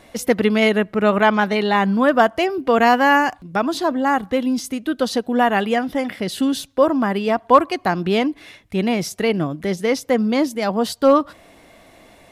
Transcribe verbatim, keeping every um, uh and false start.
Este primer programa de la nueva temporada vamos a hablar del Instituto Secular Alianza en Jesús por María, porque también tiene estreno. Desde este mes de agosto